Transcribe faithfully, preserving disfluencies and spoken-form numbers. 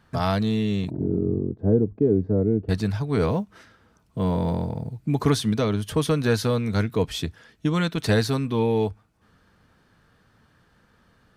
많이 그 자유롭게 의사를 개진하고요. 어, 뭐 그렇습니다. 그래서 초선 재선 가릴 거 없이 이번에 또 재선도